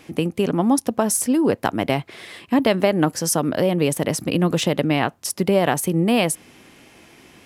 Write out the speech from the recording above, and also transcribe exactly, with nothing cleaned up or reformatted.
Inte till. Man måste bara sluta med det. Jag hade en vän också som envisades i något skede med att studera sin näs.